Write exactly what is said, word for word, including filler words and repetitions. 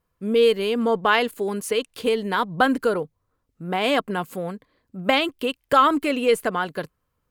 میرے mobile phone سے کھیلنا بند کرو۔ میں اپنا فون بینک کے کام کے لیے استعمال کر